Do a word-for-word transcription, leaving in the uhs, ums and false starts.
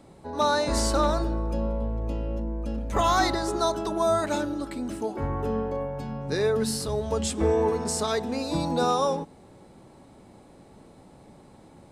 My son, pride is not the word I'm looking for. There is so much more inside me now.